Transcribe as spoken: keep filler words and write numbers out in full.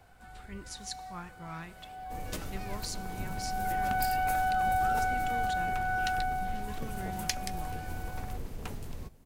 Prince was quite right. There was somebody else in the house. It was their daughter in her little room up in the wall.